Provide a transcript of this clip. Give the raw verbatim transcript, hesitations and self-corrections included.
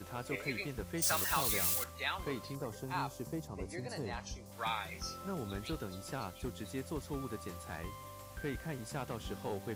它就可以变得非常的漂亮，可以听到声音是非常的清脆。那我们就等一下，就直接做错误的剪裁，可以看一下，到时候会